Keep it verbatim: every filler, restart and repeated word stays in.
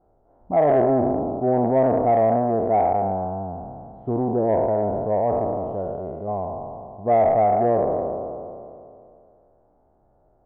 مرا به عنوان ترانه قهرمان، سرود آخرین ساعات پیش از اعدام و فریاد